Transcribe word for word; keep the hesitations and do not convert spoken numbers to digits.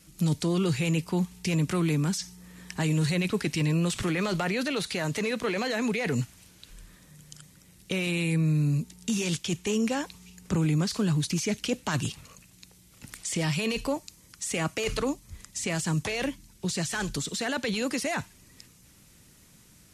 No todos los génicos tienen problemas. Hay unos génicos que tienen unos problemas. Varios de los que han tenido problemas ya se murieron. Eh, y el que tenga problemas con la justicia, que pague. Sea génico, sea Petro, sea Samper o sea Santos, o sea el apellido que sea.